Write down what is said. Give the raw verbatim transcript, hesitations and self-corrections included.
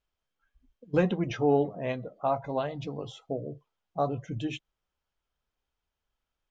Ledwidge Hall and Archelangelis Hall are the traditional